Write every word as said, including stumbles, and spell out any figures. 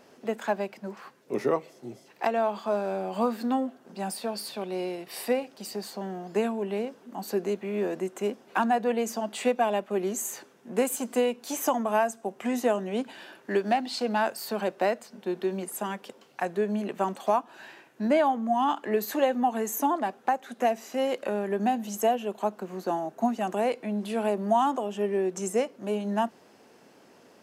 d'être avec nous. Bonjour. Alors, euh, revenons bien sûr sur les faits qui se sont déroulés en ce début euh, d'été. Un adolescent tué par la police, des cités qui s'embrasent pour plusieurs nuits. Le même schéma se répète de deux mille cinq à deux mille vingt-trois. Néanmoins, le soulèvement récent n'a pas tout à fait euh, le même visage, je crois que vous en conviendrez. Une durée moindre, je le disais, mais une